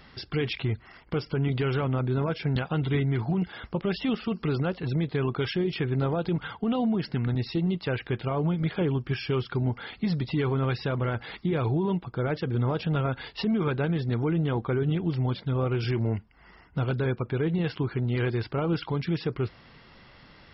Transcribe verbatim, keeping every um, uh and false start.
спрэчкі. Прадстаўнік дзяржаўнага абвінавачання Андрэй Мігун папрасіў суд прызнаць Дзмітрыя Лукашевіча вінаватым у наўмысным нанесенні цяжкай траўмы Міхаілу Пішчэўскаму і збіцці ягонага сябра і агулам пакараць абвінавачанага сямю гадамі зняволення ў калоніі ўзмоцненага рэжыму. Нагадаю, папярэднія слуханні гэтай справы скончыліся пры